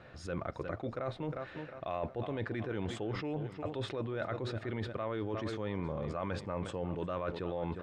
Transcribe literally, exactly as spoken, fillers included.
zem ako takú krásnu. A potom je kritérium social a to sleduje, ako sa firmy správajú voči svojim zamestnancom, dodávateľom,